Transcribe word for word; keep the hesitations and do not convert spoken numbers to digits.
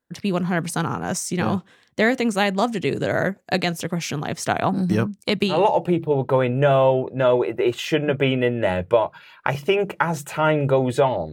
to be one hundred percent honest, you know, yeah. there are things that I'd love to do that are against a Christian lifestyle. Mm-hmm. Yep. It'd be... A lot of people were going, no, no, it, it shouldn't have been in there. But I think as time goes on,